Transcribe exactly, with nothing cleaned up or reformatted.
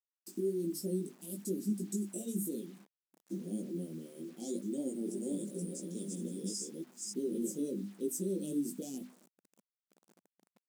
experienced trained actor. He could do anything. I don't know, man. I have no idea. It's him. It's him, and he's back.